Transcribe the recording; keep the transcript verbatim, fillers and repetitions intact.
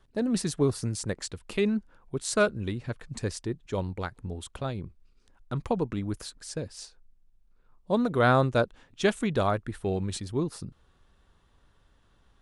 then Missus Wilson's next of kin would certainly have contested John Blackmore's claim, and probably with success, on the ground that Geoffrey died before Missus Wilson.